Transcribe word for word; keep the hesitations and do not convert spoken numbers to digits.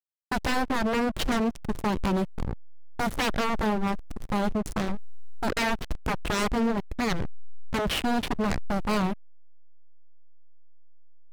I gave her no chance to say anything. He said all there was to say himself. He urged to stop driving the car, and she should not go there.